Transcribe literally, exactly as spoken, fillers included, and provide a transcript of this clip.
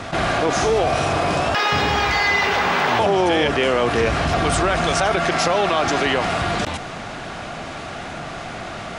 Oh, oh. oh dear. dear, oh dear. That was reckless, out of control, Nigel de Jong.